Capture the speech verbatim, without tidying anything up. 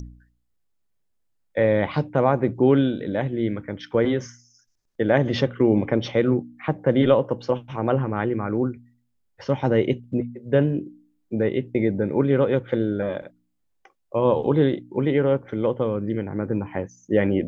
آه، حتى بعد الجول الاهلي ما كانش كويس. الاهلي شكله ما كانش حلو، حتى ليه لقطه بصراحه عملها مع علي معلول، بصراحه ضايقتني جدا. ضايقتني جدا. قول لي رايك في ال... اه قول لي قول لي ايه رايك في اللقطه دي من عماد النحاس يعني؟